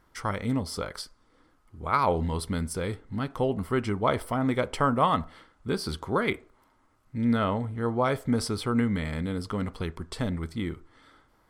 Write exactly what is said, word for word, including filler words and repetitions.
Try anal sex. Wow, most men say. My cold and frigid wife finally got turned on. This is great. No, your wife misses her new man and is going to play pretend with you.